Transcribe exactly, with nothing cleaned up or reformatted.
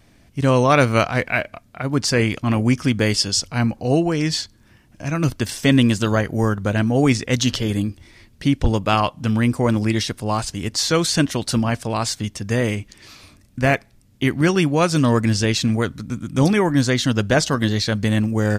You know, a lot of, uh, I, I I would say on a weekly basis, I'm always, I don't know if defending is the right word, but I'm always educating people about the Marine Corps and the leadership philosophy. It's so central to my philosophy today that it really was an organization where, the only organization or the best organization I've been in where